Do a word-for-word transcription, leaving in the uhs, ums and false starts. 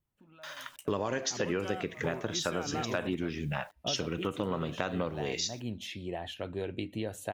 La vora exterior d'aquest cràter s'ha desgastat i erosionat, sobretot en la meitat nord-oest.